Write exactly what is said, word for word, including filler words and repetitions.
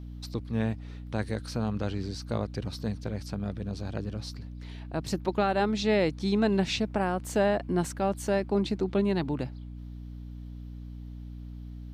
postupně, tak jak se nám daří získávat ty rostliny, které chceme, aby na zahradě rostly. Předpokládám, že tím naše práce na Skalce končit úplně nebude.